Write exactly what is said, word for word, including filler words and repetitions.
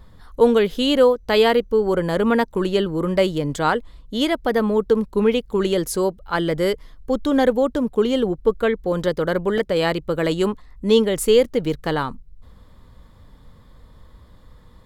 உங்கள் ஹீரோ தயாரிப்பு ஒரு நறுமணக் குளியல் உருண்டை என்றால், ஈரப்பதமூட்டும் குமிழிக் குளியல் சோப் அல்லது புத்துணர்வூட்டும் குளியல் உப்புக்கள் போன்ற தொடர்புள்ள தயாரிப்புகளையும் நீங்கள் சேர்த்து விற்கலாம்.